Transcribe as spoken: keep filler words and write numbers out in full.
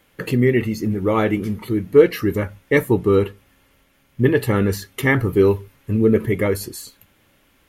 Other communities in the riding include Birch River, Ethelbert, Minitonas, Camperville, and Winnipegosis.